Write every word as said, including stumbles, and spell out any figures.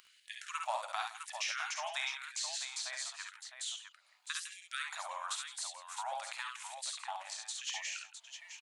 put upon the back of insurance all the inconsistencies of hypocrites. This new bank, however, speaks for all the counties and institutions.